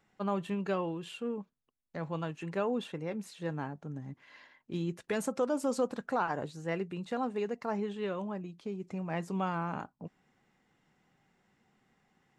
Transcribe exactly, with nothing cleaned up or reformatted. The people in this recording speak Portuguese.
Ronaldinho Gaúcho é o Ronaldinho Gaúcho, ele é miscigenado, né? E tu pensa todas as outras, claro, a Gisele Bündchen, ela veio daquela região ali que tem mais uma,